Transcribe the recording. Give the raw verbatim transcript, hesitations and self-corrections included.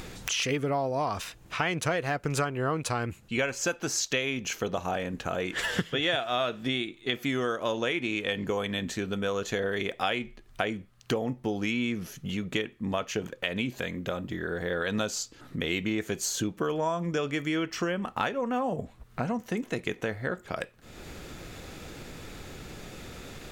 shave it all off. High and tight happens on your own time. You got to set the stage for the high and tight. But yeah, uh, the if you're a lady and going into the military, I I don't believe you get much of anything done to your hair, unless maybe if it's super long, they'll give you a trim. I don't know. I don't think they get their hair cut.